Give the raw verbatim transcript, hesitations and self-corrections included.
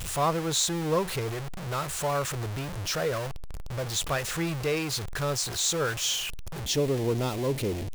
The father was soon located, not far from the beaten trail, but despite three days of constant search, the children were not located.